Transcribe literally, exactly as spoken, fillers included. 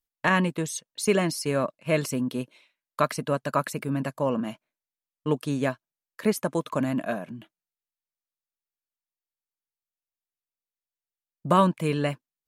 Äänitys Silensio Helsinki kaksituhattakaksikymmentäkolme. Lukija Krista Putkonen-Örn. Bountylle